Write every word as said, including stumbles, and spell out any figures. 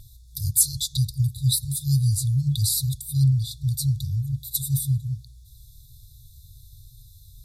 Derzeit steht eine kostenfreie Version der Software nicht mehr zum Download zur Verfügung.